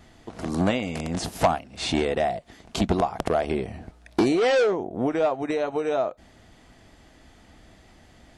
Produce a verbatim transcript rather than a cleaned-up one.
Lynn's finest. Share that. Keep it locked right here. Yo, what up, what up, what up?